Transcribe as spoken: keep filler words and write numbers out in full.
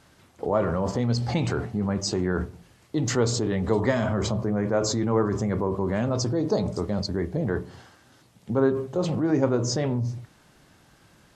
oh, I don't know, a famous painter. You might say you're interested in Gauguin or something like that, so you know everything about Gauguin. That's a great thing. Gauguin's a great painter. But it doesn't really have that same